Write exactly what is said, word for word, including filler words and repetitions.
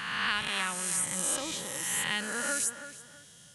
and socials and